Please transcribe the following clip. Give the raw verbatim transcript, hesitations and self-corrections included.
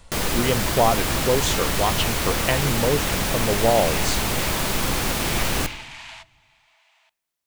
Liam plodded closer, watching for any motion from the walls.